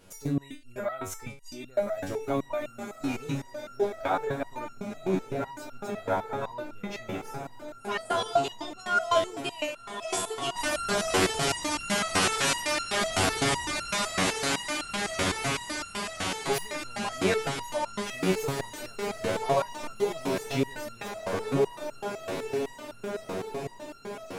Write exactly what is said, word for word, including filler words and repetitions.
иранской телерадиокомпании «Ирина». Кадры, которые публикуют иранские телеграм-каналы и очевидцы. Момент, очевидцев, продолжилось через несколько минут.